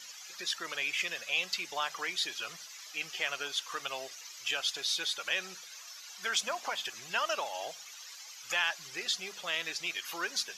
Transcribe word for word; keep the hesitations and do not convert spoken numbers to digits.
discrimination and anti-black racism in Canada's criminal justice system. And there's no question, none at all, that this new plan is needed. For instance,